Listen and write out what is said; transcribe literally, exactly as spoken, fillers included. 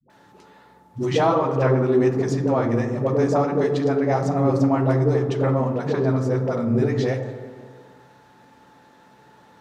ವಿಶಾಲವಾದ ಜಾಗದಲ್ಲಿ ವೇದಿಕೆ ಸಿದ್ಧವಾಗಿದೆ. ಎಪ್ಪತ್ತೈದು ಸಾವಿರಕ್ಕೂ ಹೆಚ್ಚು ಜನರಿಗೆ ಆಸನ ವ್ಯವಸ್ಥೆ ಮಾಡಲಾಗಿದ್ದು ಹೆಚ್ಚು ಕಡಿಮೆ ಒಂದು ಲಕ್ಷ ಜನ ಸೇರ್ತಾರೆ ನಿರೀಕ್ಷೆ.